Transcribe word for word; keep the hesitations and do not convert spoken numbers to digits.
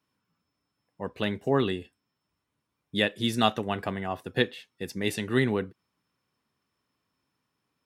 or playing poorly, yet he's not the one coming off the pitch. It's Mason Greenwood.